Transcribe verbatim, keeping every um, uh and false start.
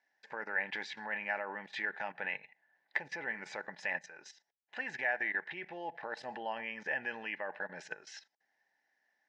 further interest in renting out our rooms to your company, considering the circumstances. Please gather your people, personal belongings, and then leave our premises.